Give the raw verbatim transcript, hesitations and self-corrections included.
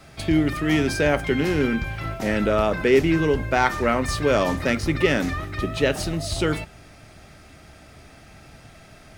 two or three this afternoon, and uh, baby, a little background swell. And thanks again to Jetson Surf